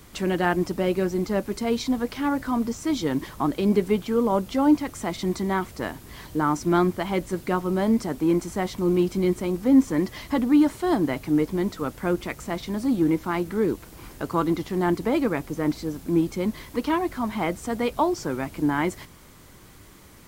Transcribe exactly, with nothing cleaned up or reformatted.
Trinidad and Tobago's interpretation of a CARICOM decision on individual or joint accession to NAFTA. Last month, the heads of government at the intersessional meeting in Saint Vincent had reaffirmed their commitment to approach accession as a unified group. According to Trinidad and Tobago representatives at the meeting, the CARICOM heads said they also recognize